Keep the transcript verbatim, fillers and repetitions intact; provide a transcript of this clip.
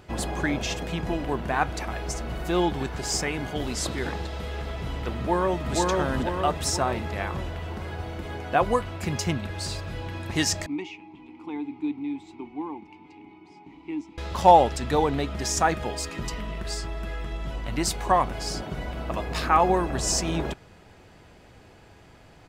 was preached, people were baptized and filled with the same Holy Spirit. The world was world, turned world, upside world. down. That work continues. His commission to declare the good news to the world continues. His call to go and make disciples continues. And his promise of a power received